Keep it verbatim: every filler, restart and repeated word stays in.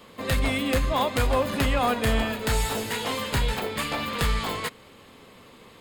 زندگی خواب و خیاله